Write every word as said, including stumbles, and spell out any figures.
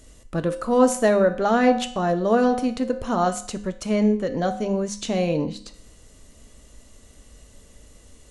But of course they were obliged by loyalty to the past to pretend that nothing was changed.